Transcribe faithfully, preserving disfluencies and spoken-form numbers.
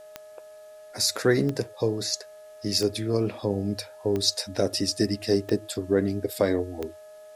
A screened host is a dual-homed host that is dedicated to running the firewall.